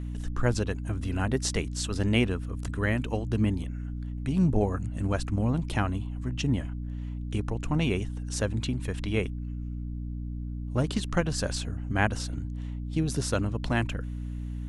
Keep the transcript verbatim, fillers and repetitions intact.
The President of the United States was a native of the Grand Old Dominion, being born in Westmoreland County, Virginia, April twenty-eighth, seventeen fifty-eight. Like his predecessor, Madison, he was the son of a planter.